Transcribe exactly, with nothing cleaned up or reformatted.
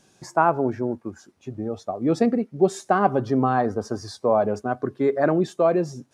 estavam juntos de Deus, tal. E eu sempre gostava demais dessas histórias, né? Porque eram histórias